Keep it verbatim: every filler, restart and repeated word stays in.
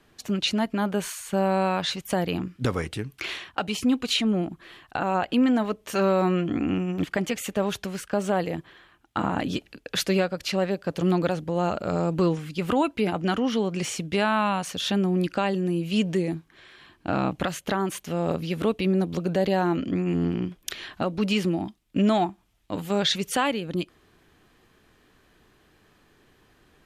что начинать надо с Швейцарии. Давайте. Объясню, почему. Именно вот в контексте того, что вы сказали, что я как человек, который много раз была, был в Европе, обнаружила для себя совершенно уникальные виды пространства в Европе именно благодаря буддизму. Но в Швейцарии, вернее,